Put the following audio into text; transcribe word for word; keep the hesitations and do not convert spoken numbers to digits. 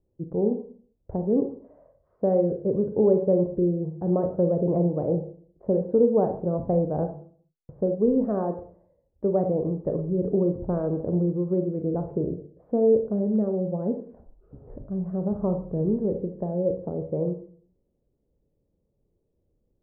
people present. So it was always going to be a micro wedding anyway. So it sort of worked in our favour. So we had the wedding that he had always planned, and we were really, really lucky. So I am now a wife. I have a husband, which is very exciting.